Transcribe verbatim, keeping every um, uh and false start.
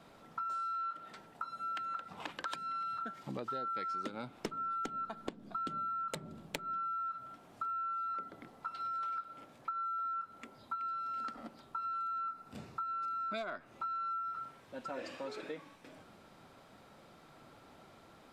How about that fixes it, huh? There. That's how it's supposed to be.